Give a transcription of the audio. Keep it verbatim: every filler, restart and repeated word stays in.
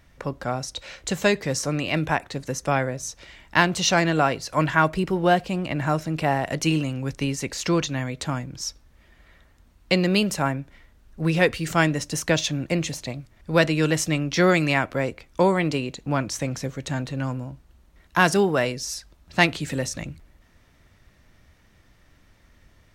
podcast to focus on the impact of this virus and to shine a light on how people working in health and care are dealing with these extraordinary times. In the meantime, we hope you find this discussion interesting, whether you're listening during the outbreak or indeed once things have returned to normal. As always, thank you for listening.